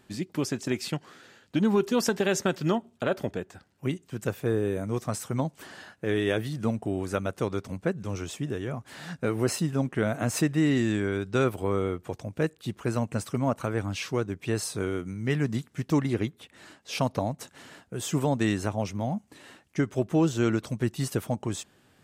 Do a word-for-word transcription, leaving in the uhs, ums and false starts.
Musique pour cette sélection de nouveautés. On s'intéresse maintenant à la trompette. Oui, tout à fait, un autre instrument. Et avis donc aux amateurs de trompette, dont je suis d'ailleurs. Euh, voici donc un C D d'œuvres pour trompette qui présente l'instrument à travers un choix de pièces mélodiques, plutôt lyriques, chantantes, souvent des arrangements, que propose le trompettiste Franco